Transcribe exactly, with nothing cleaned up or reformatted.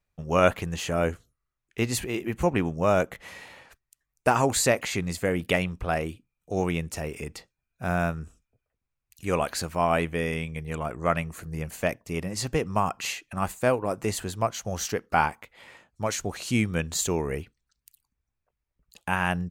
and work in the show. It just it, it probably wouldn't work. That whole section is very gameplay orientated. Um, you're like surviving and you're like running from the infected, and it's a bit much. And I felt like this was much more stripped back, much more human story. And